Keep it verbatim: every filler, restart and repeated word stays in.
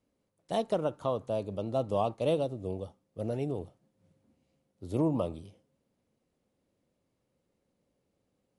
तय कर रखा होता है कि बंदा दुआ करेगा तो दूंगा, वरना नहीं दूंगा। तो ज़रूर मांगिए।